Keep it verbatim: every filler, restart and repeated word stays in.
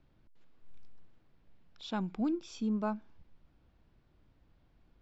шампунь симба